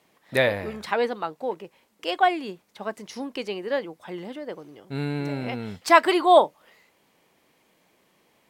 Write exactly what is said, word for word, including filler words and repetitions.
네. 요즘 자외선 많고 이게 깨 관리, 저 같은 주근 깨쟁이들은 요 관리를 해줘야 되거든요. 음. 네. 자 그리고